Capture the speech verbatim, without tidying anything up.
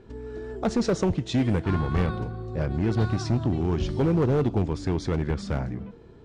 A sensação que tive naquele momento é a mesma que sinto hoje, comemorando com você o seu aniversário.